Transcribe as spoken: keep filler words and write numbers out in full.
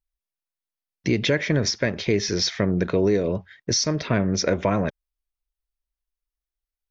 The ejection of spent cases from the Galil is sometimes a violent